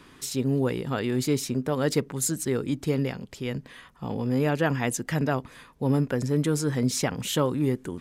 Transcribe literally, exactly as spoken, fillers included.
行为，有一些行动，而且不是只有一天两天。我们要让孩子看到我们本身就是很享受阅读，